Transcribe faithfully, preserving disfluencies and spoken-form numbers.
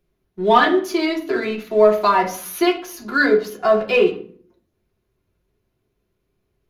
One, two, three, four, five, six groups of eight.